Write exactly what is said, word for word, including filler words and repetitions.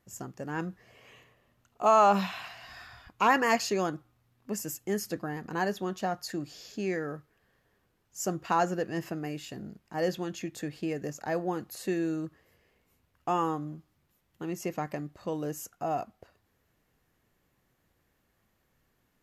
something. I'm, uh, I'm actually on, what's this, Instagram. And I just want y'all to hear some positive information. I just want you to hear this. I want to, um, let me see if I can pull this up.